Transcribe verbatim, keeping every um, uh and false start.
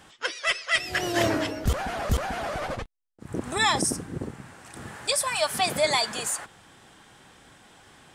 Bros, this one your face dey like this.